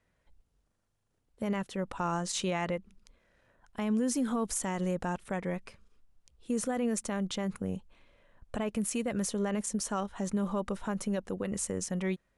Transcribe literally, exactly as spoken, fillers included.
Then after a pause, she added, I am losing hope sadly about Frederick. He is letting us down gently, but I can see that Mister Lennox himself has no hope of hunting up the witnesses under